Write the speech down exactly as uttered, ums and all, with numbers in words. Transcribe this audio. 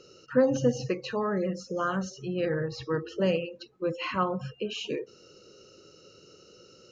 Princess Victoria's last years were plagued with health issues.